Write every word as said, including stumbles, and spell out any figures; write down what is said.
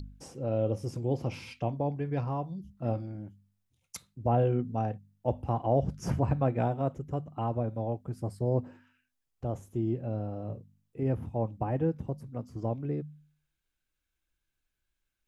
Äh, das ist ein großer Stammbaum, den wir haben, ähm, weil mein Opa auch zweimal geheiratet hat, aber in Marokko ist das so, dass die äh, Ehefrauen beide trotzdem dann zusammenleben.